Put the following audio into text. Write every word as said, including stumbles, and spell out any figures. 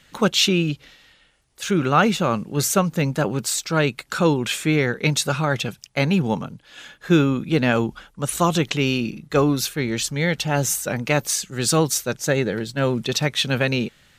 What she threw light on was something that would strike cold fear into the heart of any woman who, you know, methodically goes for your smear tests and gets results that say there is no detection of any